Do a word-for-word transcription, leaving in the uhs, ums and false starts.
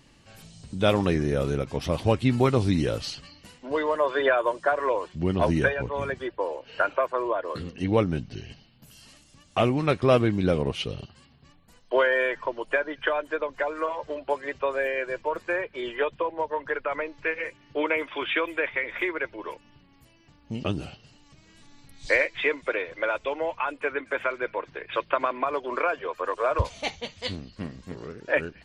dar una idea de la cosa. Joaquín, buenos días. Muy buenos días, don Carlos. Buenos a días. A usted y a todo el equipo. Encantado de saludaros. Igualmente. ¿Alguna clave milagrosa? Pues, como usted ha dicho antes, don Carlos, un poquito de deporte y yo tomo concretamente una infusión de jengibre puro. Anda. ¿Eh? Siempre me la tomo antes de empezar el deporte. Eso está más malo que un rayo, pero claro.